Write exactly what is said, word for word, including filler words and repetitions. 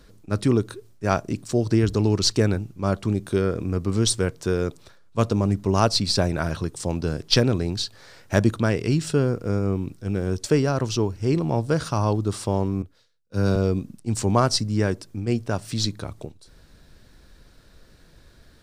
Natuurlijk, ja, ik volgde eerst Dolores Cannon, maar toen ik uh, me bewust werd uh, wat de manipulaties zijn eigenlijk van de channelings, heb ik mij even um, een, uh, twee jaar of zo helemaal weggehouden van uh, informatie die uit metafysica komt.